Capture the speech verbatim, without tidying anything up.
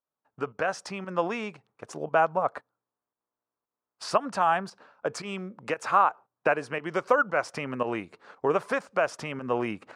the best team in the league gets a little bad luck. Sometimes a team gets hot that is maybe the third best team in the league or the fifth best team in the league,